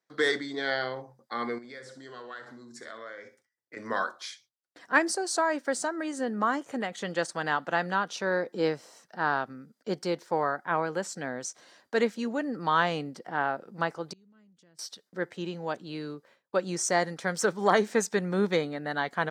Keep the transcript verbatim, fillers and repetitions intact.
a baby now. Um, and yes, me and my wife moved to L A in March. I'm so sorry. For some reason, my connection just went out, but I'm not sure if um, it did for our listeners. But if you wouldn't mind, uh, Michael, do you mind just repeating what you what you said in terms of life has been moving? And then I kind of